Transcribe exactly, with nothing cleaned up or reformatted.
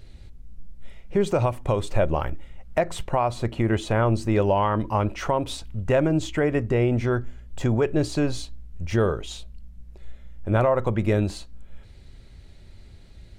Here's the HuffPost headline. Ex-prosecutor sounds the alarm on Trump's demonstrated danger to witnesses, jurors. And that article begins,